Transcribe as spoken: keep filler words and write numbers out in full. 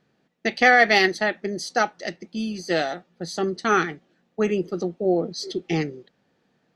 The caravans had been stopped at the Giza for some time, waiting for the wars to end.